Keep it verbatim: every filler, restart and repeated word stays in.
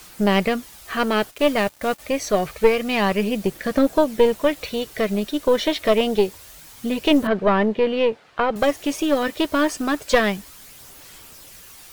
Madam, हम आपके laptop के सॉफ्टवेयर में आ रही दिक्कतों को बिल्कुल ठीक करने की कोशिश करेंगे, लेकिन भगवान के लिए आप बस किसी और के पास मत जाएं।